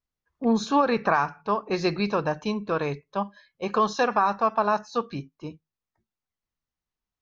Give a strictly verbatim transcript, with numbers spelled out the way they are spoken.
Un suo ritratto, eseguito da Tintoretto, è conservato a Palazzo Pitti.